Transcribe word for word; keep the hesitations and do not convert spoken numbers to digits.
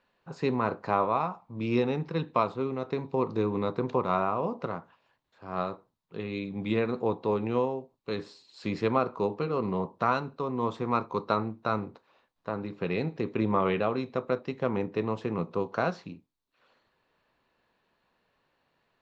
se marcaba bien entre el paso de una tempor- de una temporada a otra. O sea, eh, invierno, otoño, pues sí se marcó, pero no tanto, no se marcó tan, tan, tan diferente. Primavera ahorita prácticamente no se notó casi.